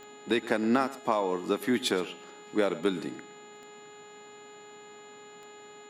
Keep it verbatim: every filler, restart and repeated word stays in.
They cannot power the future we are building.